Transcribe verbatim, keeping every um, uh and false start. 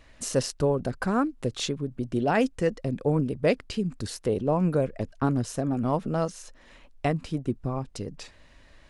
Sess told Akan that she would be delighted and only begged him to stay longer at Anna Semyonovna's, and he departed.